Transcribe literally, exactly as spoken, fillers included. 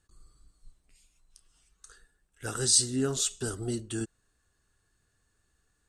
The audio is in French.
La résilience permet de